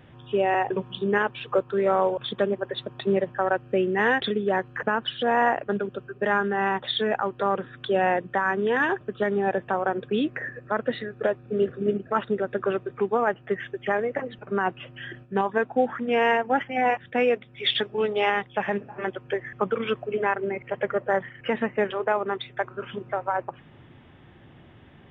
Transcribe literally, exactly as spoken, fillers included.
gdzie Lugina przygotują czytelniowe doświadczenie restauracyjne, czyli jak zawsze będą to wybrane trzy autorskie dania specjalnie na Restaurant Week. Warto się wybrać między innymi właśnie dlatego, żeby spróbować tych specjalnych dań, poznać nowe kuchnie. Właśnie w tej edycji szczególnie zachęcamy do tych podróży kulinarnych, dlatego też cieszę się, że udało nam się tak zróżnicować